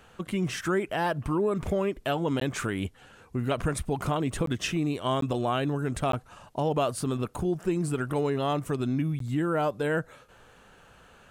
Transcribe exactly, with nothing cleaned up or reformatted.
Looking straight at Bruin Point Elementary. We've got Principal Connie Totticini on the line. We're going to talk all about some of the cool things that are going on for the new year out there.